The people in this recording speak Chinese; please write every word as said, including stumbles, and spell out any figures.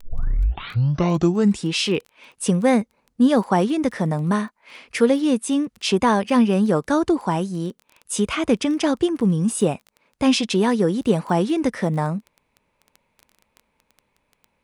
宝的问题是，请问你有怀孕的可能吗？除了月经迟到让人有高度怀疑，其他的征兆并不明显，但是只要有一点怀孕的可能，